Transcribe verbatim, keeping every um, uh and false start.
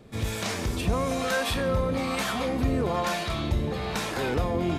ciągle się o nich mówiło,